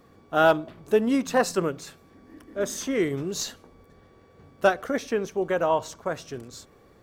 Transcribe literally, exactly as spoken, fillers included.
Um, the New Testament assumes that Christians will get asked questions.